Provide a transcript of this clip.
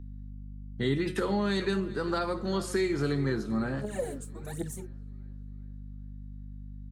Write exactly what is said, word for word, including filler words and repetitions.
Ele, então, ele andava com vocês ali mesmo, né? É, tipo, mas ele sempre